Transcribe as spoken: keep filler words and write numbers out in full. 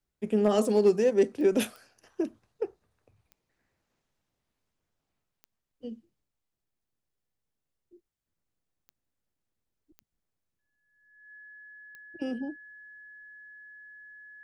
Bir gün lazım olur diye bekliyordum. Hı hı.